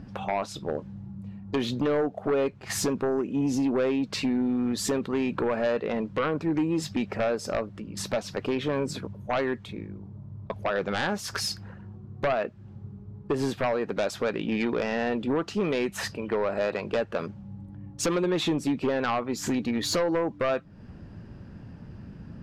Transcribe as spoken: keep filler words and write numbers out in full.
possible. There's no quick, simple, easy way to simply go ahead and burn through these because of the specifications required to acquire the masks, but this is probably the best way that you and your teammates can go ahead and get them. Some of the missions you can obviously do solo, but